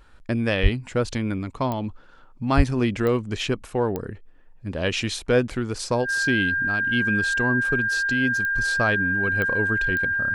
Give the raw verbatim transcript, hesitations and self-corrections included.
And they, trusting in the calm, mightily drove the ship forward, and as she sped through the salt sea, not even the storm-footed steeds of Poseidon would have overtaken her.